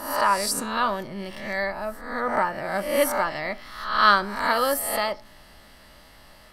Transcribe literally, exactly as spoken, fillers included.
daughter Simone in the care of her brother, of his brother, um, Carlos set